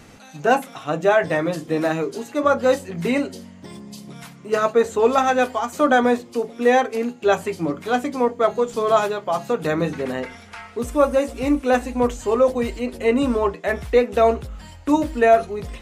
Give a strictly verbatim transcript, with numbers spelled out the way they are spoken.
दस हजार डैमेज देना है। उसके बाद गाइस डील यहाँ पे सोलह हजार पाँच सौ damage to player in classic mode. Classic mode पे आपको सोलह हजार पाँच सौ डैमेज देना है। उसके बाद guys in classic mode solo को in any mode and take down to player with